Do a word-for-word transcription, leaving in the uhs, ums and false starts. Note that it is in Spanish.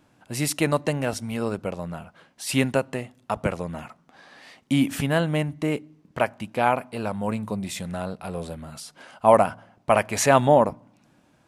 Así es que no tengas miedo de perdonar, siéntate a perdonar. Y finalmente, practicar el amor incondicional a los demás. Ahora, para que sea amor,